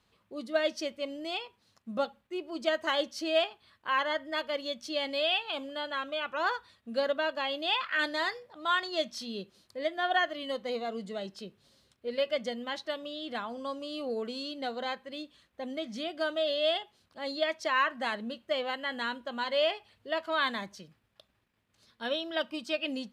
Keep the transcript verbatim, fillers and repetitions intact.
ઉજવાય છે. તેમને ભક્તિ પૂજા થાય છે, આરાધના કરીએ છીએ અને એમના નામે આપણે ગરબા ગાઈને આનંદ માણીએ છીએ. એટલે નવરાત્રિનો તહેવાર ઉજવાય છે. એટલે કે જન્માષ્ટમી, રામનવમી, હોળી, નવરાત્રિ, તમને જે ગમે એ અહીંયા ચાર ધાર્મિક તહેવારના નામ તમારે લખવાના છે. હવે એમ લખ્યું છે કે